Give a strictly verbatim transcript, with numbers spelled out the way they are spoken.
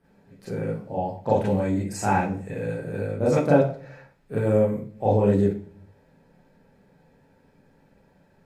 a katonai szárny vezetett, ahol egyébként